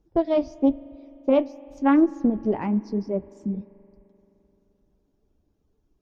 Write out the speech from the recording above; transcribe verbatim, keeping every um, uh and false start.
berechtigt, selbst Zwangsmittel einzusetzen.